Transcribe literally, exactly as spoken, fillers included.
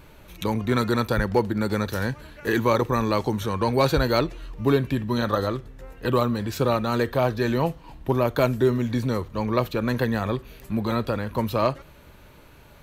donc dina gën a tane bopp bi dina gën a tane et il va reprendre la compétition donc waa Sénégal bu leen tiit bu ngeen ragal Edouard Mendy sera dans les cages des Lions pour la CAN deux mille dix-neuf donc laf ca nañ ko ñaanal mu gën a tane comme ça